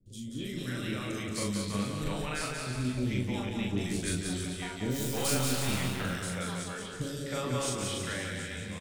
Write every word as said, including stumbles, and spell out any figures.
You really ought to be focused on going out to people who need to do business with you, going out to see your current customers, come up with strangers.